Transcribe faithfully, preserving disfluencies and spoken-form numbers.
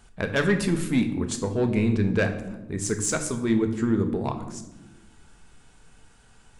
At every two feet which the hole gained in depth, they successively withdrew the blocks.